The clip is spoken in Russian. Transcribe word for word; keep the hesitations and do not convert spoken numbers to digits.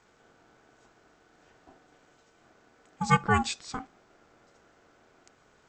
закончится.